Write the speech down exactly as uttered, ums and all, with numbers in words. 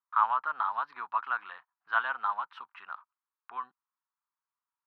हांव आतां नांवांच घेवपाक लागलें जाल्यार नांवांच सोंपचीं ना. पूण